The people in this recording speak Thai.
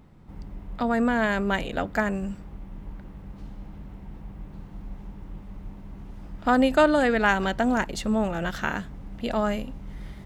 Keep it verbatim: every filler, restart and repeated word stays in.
เอาไว้มาใหม่แล้วกันเพราะนี้ก็เลยเวลามาตั้งหลายชั่วโมงแล้วนะคะพี่อ้อย